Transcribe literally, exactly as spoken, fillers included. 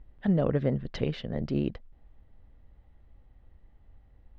A note of invitation, indeed.